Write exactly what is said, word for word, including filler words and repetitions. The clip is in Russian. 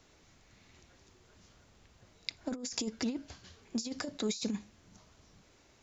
русский клип дико тусим